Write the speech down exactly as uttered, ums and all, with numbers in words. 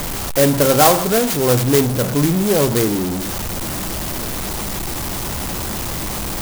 Entre d'altres, l'esmenta Plini el Vell.